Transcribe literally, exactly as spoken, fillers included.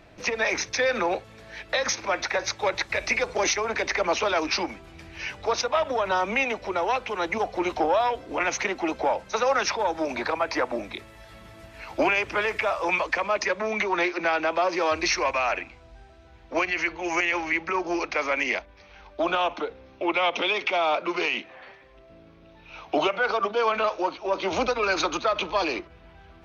tena external expert katika kuwashauri katika masuala ya uchumi, kwa sababu wanaamini kuna watu wanajua kuliko wao, wanafikiri kuliko wao. Sasa wanachukua wabunge, kamati ya bunge, unaipeleka um, kamati ya bunge una, na, na baadhi ya waandishi wa habari wenye vigu wenye viblogu Tanzania, unawape unawapeleka Dubai. Ukapeleka Dubai, wakivuta dola elfu tatu pale